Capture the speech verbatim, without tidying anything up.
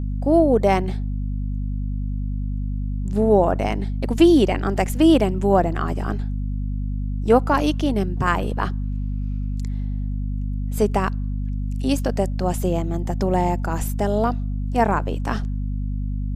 kuuden vuoden, eiku viiden, anteeksi, viiden vuoden ajan, joka ikinen päivä, sitä istutettua siementä tulee kastella ja ravita.